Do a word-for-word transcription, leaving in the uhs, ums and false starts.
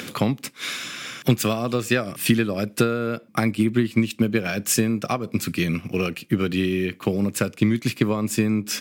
kommt. Und zwar, dass ja viele Leute angeblich nicht mehr bereit sind, arbeiten zu gehen oder über die Corona-Zeit gemütlich geworden sind,